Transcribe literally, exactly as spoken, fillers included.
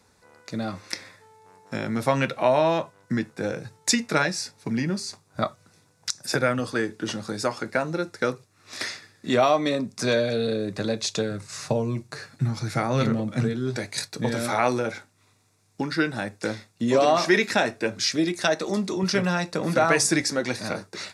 Genau. Äh, wir fangen an mit der Zeitreise von Linus. Ja. Es hat auch noch ein bisschen, du hast noch ein bisschen Sachen geändert, gell? Ja, wir haben äh, in der letzten Folge noch ein bisschen Fehler im April entdeckt. Oder ja. Fehler, Unschönheiten. Ja. Oder Schwierigkeiten. Schwierigkeiten und Unschönheiten. Und Verbesserungsmöglichkeiten. Ja.